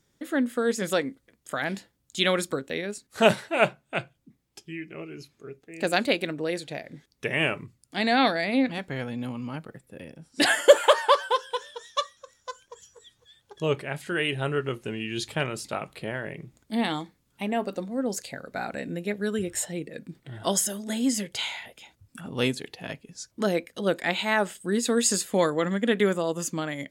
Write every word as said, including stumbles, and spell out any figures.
Friend first. It's like, friend, do you know what his birthday is? Do you know what his birthday is? Because I'm taking him to laser tag. Damn. I know, right? I barely know when my birthday is. Look, after eight hundred of them, you just kind of stop caring. Yeah, I know, but the mortals care about it, and they get really excited. Uh. Also, laser tag. Uh, laser tag is... Like, look, I have resources for. What am I going to do with all this money?